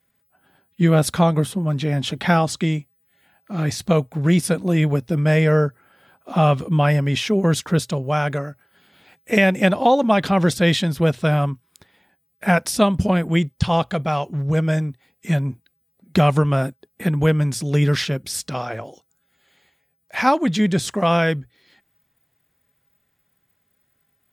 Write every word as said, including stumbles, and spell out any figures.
U S Congresswoman Jan Schakowsky. I spoke recently with the mayor of Miami Shores, Crystal Wager. And in all of my conversations with them, at some point we talk about women in government and women's leadership style. How would you describe